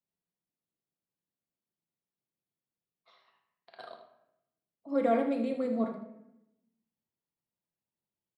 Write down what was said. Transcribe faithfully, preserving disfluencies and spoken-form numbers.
Ờ, hồi đó là mình đi mười một.